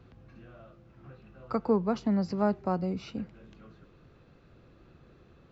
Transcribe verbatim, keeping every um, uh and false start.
какую башню называют падающей